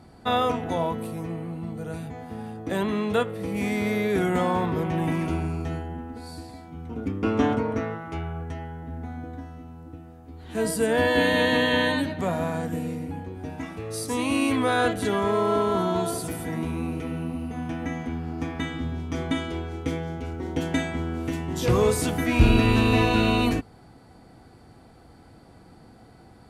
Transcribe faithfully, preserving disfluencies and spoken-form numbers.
I'm walking, but I end up here on my knees. Has anybody seen my Josephine? Josephine.